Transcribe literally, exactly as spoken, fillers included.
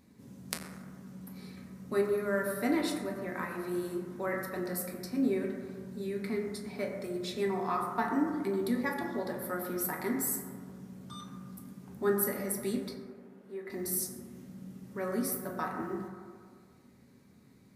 When you are finished with your I V or it's been discontinued, you can hit the channel off button, and you do have to hold it for a few seconds. Once it has beeped, you can release the button